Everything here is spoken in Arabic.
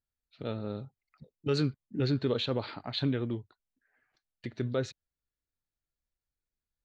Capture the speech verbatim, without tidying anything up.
فلازم لازم تبقى شبح عشان ياخدوك. تكتب بقى